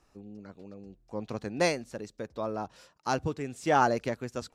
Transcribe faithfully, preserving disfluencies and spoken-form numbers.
una, una un controtendenza rispetto alla, al potenziale che ha questa squadra